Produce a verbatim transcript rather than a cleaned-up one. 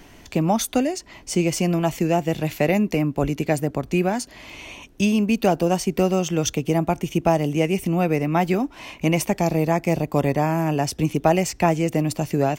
que Móstoles sigue siendo una ciudad de referente en políticas deportivas y invito a todas y todos los que quieran participar el día diecinueve de mayo en esta carrera que recorrerá las principales calles de nuestra ciudad